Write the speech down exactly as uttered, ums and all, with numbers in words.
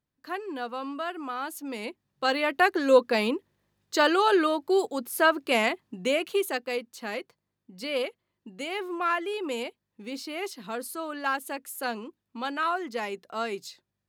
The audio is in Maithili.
एखन नवम्बर मासमे पर्यटकलोकनि चलो लोकू उत्सवकेँ देखि सकैत छथि जे देवमालीमे विशेष हर्षोल्लासक सङ्ग मनाओल जाइत अछि।